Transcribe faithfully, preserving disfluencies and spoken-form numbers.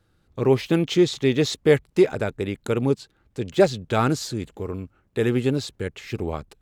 روشنَن چھِ سٹیجَس پٮ۪ٹھ تہِ اداکٲری کٔرمٕژ تہٕ 'جسٹ ڈانس' سۭتۍ کوٚرُن ٹیلی ویژنَس پٮ۪ٹھ شروٗعات۔